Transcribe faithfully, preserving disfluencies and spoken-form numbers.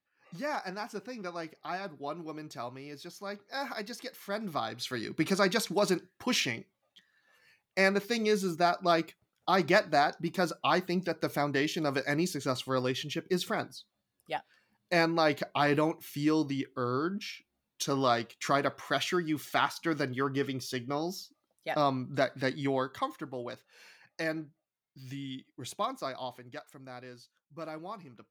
Yeah, and that's the thing that, like, I had one woman tell me is just like, eh, I just get friend vibes for you because I just wasn't pushing. And the thing is, is that, like, I get that because I think that the foundation of any successful relationship is friends. Yeah. And, like, I don't feel the urge to, like, try to pressure you faster than you're giving signals yeah. um, that, that you're comfortable with. And the response I often get from that is, but I want him to